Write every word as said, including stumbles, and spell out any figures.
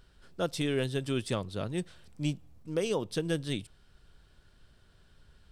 那其实人生就是这样子啊，你你没有真正自己